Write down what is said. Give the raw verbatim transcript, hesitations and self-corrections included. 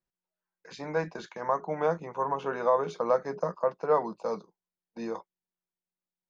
Ezin daitezke emakumeak informaziorik gabe salaketa jartzera bultzatu, dio.